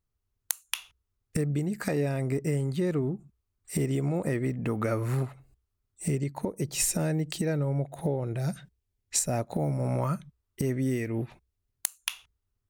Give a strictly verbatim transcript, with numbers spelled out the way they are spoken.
Ebbinika yange enjeru erimu ebiddugavu. Eriko ekisaanikira n'omukonda ssaako omumwa ebyeru.